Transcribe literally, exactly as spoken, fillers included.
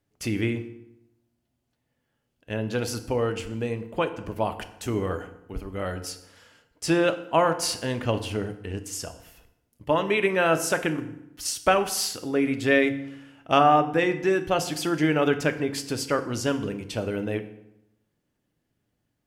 T V. And Genesis Porridge remain quite the provocateur with regards to art and culture itself. Upon meeting a second spouse, Lady J, uh, they did plastic surgery and other techniques to start resembling each other, and they